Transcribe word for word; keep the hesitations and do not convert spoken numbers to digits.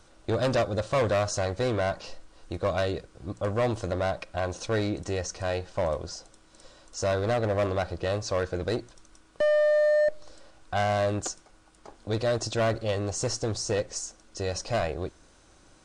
you'll end up with a folder saying V Mac. You've got a, a ROM for the Mac and three D S K files. So we're now going to run the Mac again, sorry for the beep. And we're going to drag in the System six D S K.